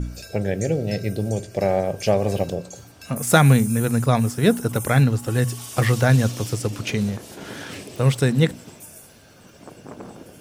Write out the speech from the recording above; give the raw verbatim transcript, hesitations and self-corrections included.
программирования и думают про Java-разработку. Самый, наверное, главный совет — это правильно выставлять ожидания от процесса обучения. Потому что некоторые